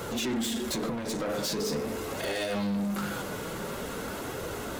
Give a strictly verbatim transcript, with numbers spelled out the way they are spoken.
choose to commit to Bradford City? Um,